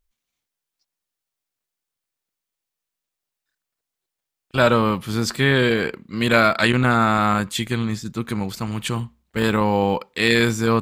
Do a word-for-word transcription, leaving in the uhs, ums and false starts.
Claro, pues es que, mira, hay una chica en el instituto que me gusta mucho, pero es de